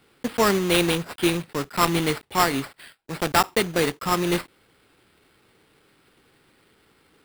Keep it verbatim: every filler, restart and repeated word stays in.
The uniform naming scheme for communist parties was adopted by the Communist